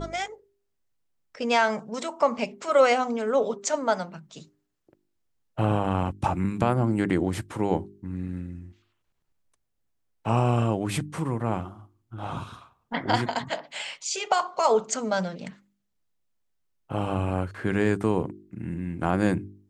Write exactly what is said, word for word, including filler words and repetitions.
또는 그냥 무조건 백 퍼센트의 확률로 오천만 원 받기. 아, 반반 확률이 오십 퍼센트. 음, 아, 오십 퍼센트라. 아, 오십 퍼센트. 십억과 오천만 원이야. 아, 그래도, 음, 나는